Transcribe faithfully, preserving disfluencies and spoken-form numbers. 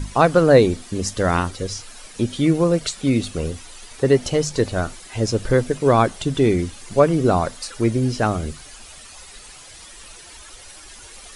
I believe, Mister Artis, if you will excuse me, that a testator has a perfect right to do what he likes with his own.